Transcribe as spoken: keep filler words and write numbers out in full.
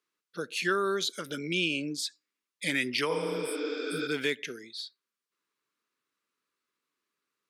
procurers of the means, and enjoyers of the victories.